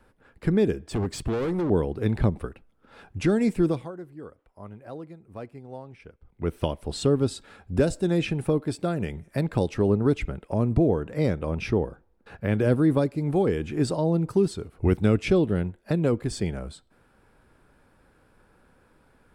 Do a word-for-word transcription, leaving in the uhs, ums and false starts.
Committed to exploring the world in comfort. Journey through the heart of Europe on an elegant Viking longship with thoughtful service, destination-focused dining, and cultural enrichment on board and on shore. And every Viking voyage is all-inclusive with no children and no casinos.